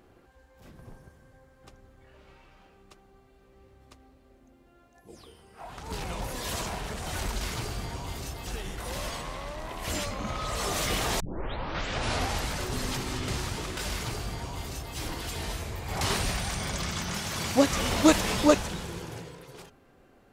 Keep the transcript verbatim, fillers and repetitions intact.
What? What? What?